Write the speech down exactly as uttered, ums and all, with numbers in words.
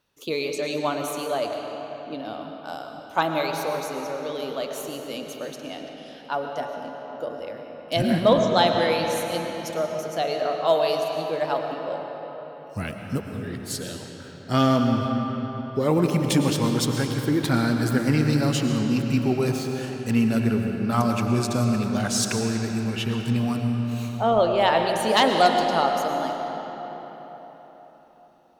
Curious, or you wanna see, like, you know, uh, primary sources or really, like, see things firsthand, I would definitely go there. And most libraries in historical societies are always eager to help people. Right. Nope, agreed. So, um, well, I don't wanna keep you too much longer, so thank you for your time. Is there anything else you wanna leave people with? Any nugget of knowledge or wisdom? Any last story that you wanna share with anyone? Oh, yeah, I mean, see, I love to talk, so I'm like